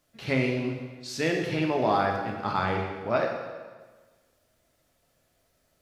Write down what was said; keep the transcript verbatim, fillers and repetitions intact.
came, sin came alive, and I, what?